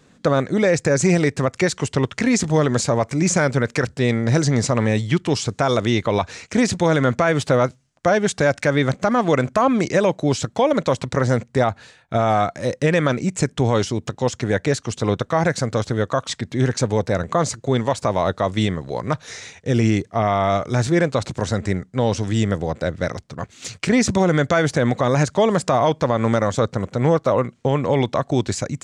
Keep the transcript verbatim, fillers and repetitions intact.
Tämän yleistä ja siihen liittyvät keskustelut kriisipuhelimessa ovat lisääntyneet, kerrottiin Helsingin Sanomien jutussa tällä viikolla. Kriisipuhelimen päivystävät Päivystäjät kävivät tämän vuoden tammi-elokuussa kolmetoista prosenttia ää, enemmän itsetuhoisuutta koskevia keskusteluita kahdeksantoista kaksikymmentäyhdeksän-vuotiaiden kanssa kuin vastaavaan aikaan viime vuonna. Eli ää, lähes viisitoista prosentin nousu viime vuoteen verrattuna. Kriisipuhelimen päivystäjän mukaan lähes kolmesataa auttavaan numeroon soittanutta nuorta on, on ollut akuutissa